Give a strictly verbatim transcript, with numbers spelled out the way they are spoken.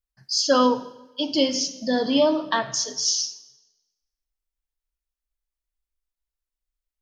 So it is the real axis.